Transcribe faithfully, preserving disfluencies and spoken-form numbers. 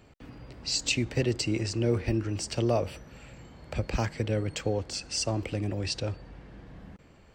Stupidity is no hindrance to love, Papakada retorts, sampling an oyster.